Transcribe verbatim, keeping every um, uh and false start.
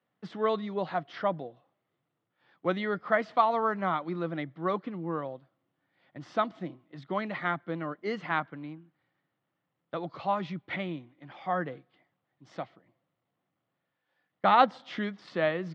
In this world you will have trouble. Whether you're a Christ follower or not, we live in a broken world, and something is going to happen or is happening that will cause you pain and heartache and suffering. God's truth says